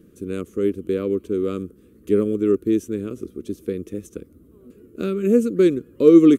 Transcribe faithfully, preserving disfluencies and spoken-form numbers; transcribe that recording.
They're now free to be able to um, get on with their repairs in their houses, which is fantastic. Um, it hasn't been overly